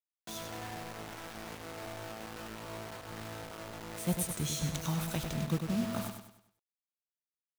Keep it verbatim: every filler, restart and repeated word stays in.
Setz dich mit aufrechtem Rücken auf.